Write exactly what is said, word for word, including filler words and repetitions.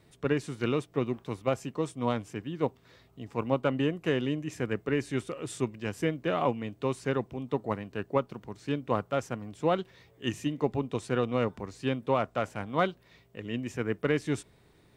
Los precios de los productos básicos no han cedido. Informó también que el índice de precios subyacente aumentó cero punto cuarenta y cuatro por ciento a tasa mensual y cinco punto cero nueve por ciento a tasa anual. El índice de precios